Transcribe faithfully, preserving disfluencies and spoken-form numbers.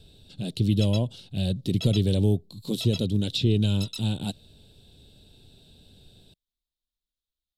eh, che vi do, eh, ti ricordi ve l'avevo consigliato ad una cena a, a